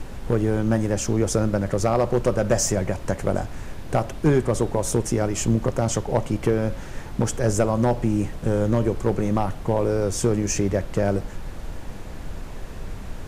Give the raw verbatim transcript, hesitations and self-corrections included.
hogy mennyire súlyos az embernek az állapota, de beszélgettek vele. Tehát ők azok a szociális munkatársak, akik most ezzel a napi nagyobb problémákkal, szörnyűségekkel